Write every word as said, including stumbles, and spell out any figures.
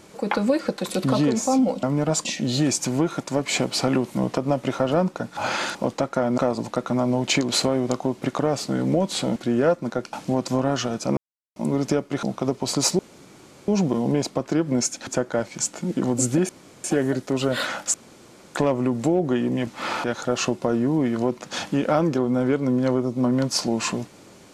Какой-то выход, то есть вот как есть. Им помочь? А мне раз... Есть выход вообще абсолютно. Вот одна прихожанка, вот такая, рассказывала, как она научилась свою такую прекрасную эмоцию, приятно как вот выражать. Она он говорит, я приехал, когда после службы у меня есть потребность в акафист. И вот здесь я, говорит, уже славлю Бога, и мне я хорошо пою, и вот и ангелы, наверное, меня в этот момент слушают.